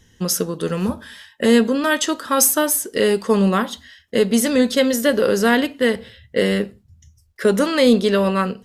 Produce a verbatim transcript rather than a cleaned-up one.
bu durumu. Bunlar çok hassas konular. Bizim ülkemizde de özellikle kadınla ilgili olan